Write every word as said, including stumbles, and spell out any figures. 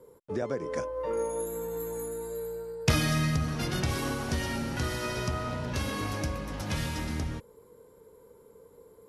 de América.